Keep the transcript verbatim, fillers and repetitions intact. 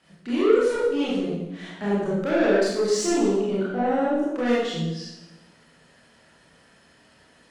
beautiful evening, and the birds were singing in all the branches.